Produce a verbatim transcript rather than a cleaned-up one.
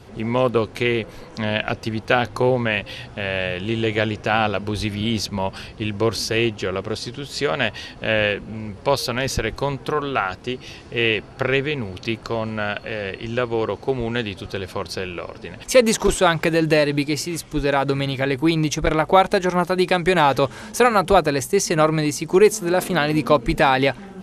in modo che eh, attività come eh, l'illegalità, l'abusivismo, il borseggio, la prostituzione eh, possano essere controllati e prevenuti con eh, il lavoro comune di tutte le forze dell'ordine. Si è discusso anche del derby che si disputerà domenica alle quindici per la quarta giornata di campionato. Saranno attuate le stesse norme di sicurezza della finale di Coppa Italia.